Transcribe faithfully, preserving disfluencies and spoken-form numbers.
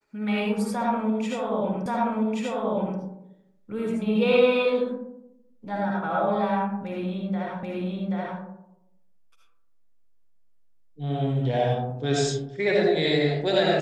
Me gusta mucho, me gusta mucho Luis Miguel, Dana Paola, Belinda, Belinda. Mm, ya, pues fíjate que, bueno, en